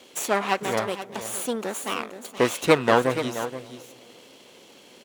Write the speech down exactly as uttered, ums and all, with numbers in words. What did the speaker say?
It's so hard not yeah. to make a single sound. Does Tim know that he's